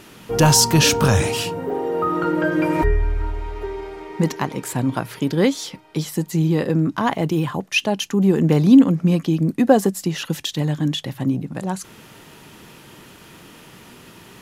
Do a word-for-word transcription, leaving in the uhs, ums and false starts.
Das Gespräch mit Alexandra Friedrich. Ich sitze hier im A R D Hauptstadtstudio in Berlin und mir gegenüber sitzt die Schriftstellerin Stefanie de Velasco.